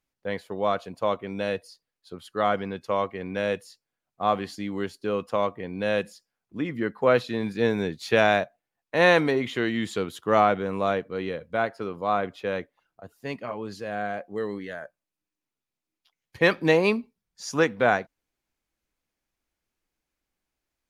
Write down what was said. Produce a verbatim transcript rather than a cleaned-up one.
Thanks for watching Talking Nets, subscribing to Talking Nets. Obviously, we're still talking Nets. Leave your questions in the chat and make sure you subscribe and like. But yeah, back to the vibe check. I think I was at, where were we at? Pimp name, Slick Back.